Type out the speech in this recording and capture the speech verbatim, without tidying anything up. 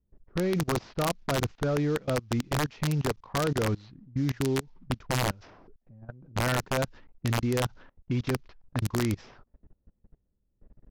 Trade was stopped by the failure of the interchange of cargoes usual between us and America, India, Egypt, and Greece.